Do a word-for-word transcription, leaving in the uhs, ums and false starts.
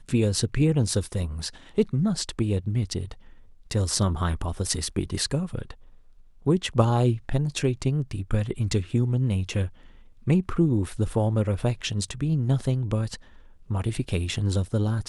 fierce appearance of things, it must be admitted, till some hypothesis be discovered, which by penetrating deeper into human nature may prove the former affections to be nothing but modifications of the latter.